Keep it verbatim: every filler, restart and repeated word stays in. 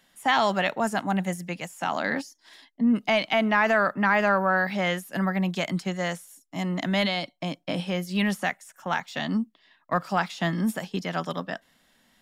sell, but it wasn't one of his biggest sellers. And, and, and neither neither were his, and we're going to get into this in a minute, his unisex collection or collections that he did a little bit